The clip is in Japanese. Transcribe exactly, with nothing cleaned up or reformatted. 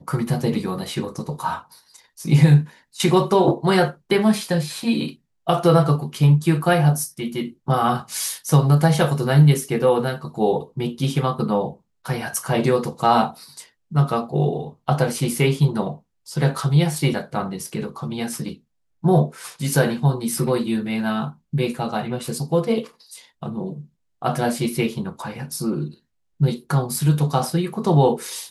組み立てるような仕事とか、そういう仕事もやってましたし、あとなんかこう研究開発って言って、まあ、そんな大したことないんですけど、なんかこう、メッキ被膜の開発改良とか、なんかこう、新しい製品の、それは紙やすりだったんですけど、紙やすりも、実は日本にすごい有名なメーカーがありまして、そこで、あの、新しい製品の開発の一環をするとか、そういうことを